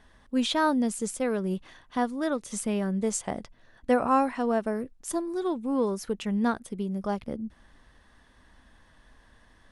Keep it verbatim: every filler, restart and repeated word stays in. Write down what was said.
We shall necessarily have little to say on this head. There are, however, some little rules which are not to be neglected.